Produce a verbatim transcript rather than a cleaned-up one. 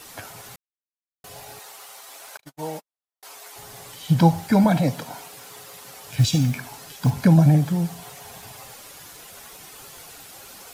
그리고 기독교만 해도, 개신교, 기독교만 해도